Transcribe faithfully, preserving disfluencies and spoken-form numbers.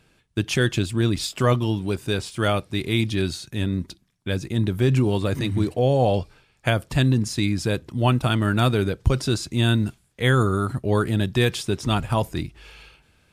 the church has really struggled with this throughout the ages. And as individuals, I think mm-hmm. we all have tendencies at one time or another that puts us in error or in a ditch that's not healthy.